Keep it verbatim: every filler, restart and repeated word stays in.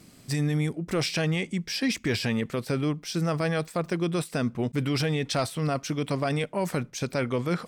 między innymi uproszczenie i przyspieszenie procedur przyznawania otwartego dostępu, wydłużenie czasu na przygotowanie ofert przetargowych